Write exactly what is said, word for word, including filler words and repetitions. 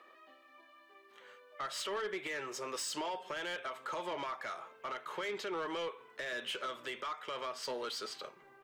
Our story begins on the small planet of Kovomaka, on a quaint and remote edge of the Baklava solar system.